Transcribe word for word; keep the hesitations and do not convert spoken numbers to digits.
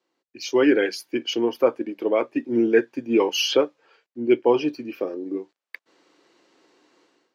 I suoi resti sono stati ritrovati in letti di ossa in depositi di fango.